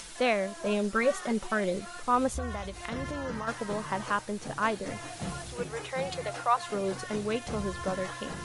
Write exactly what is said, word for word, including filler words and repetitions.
There, they embraced and parted, promising that if anything remarkable had happened to either, he would return to the crossroads and wait till his brother came.